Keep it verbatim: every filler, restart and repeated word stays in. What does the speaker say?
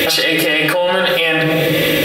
aka Coleman, and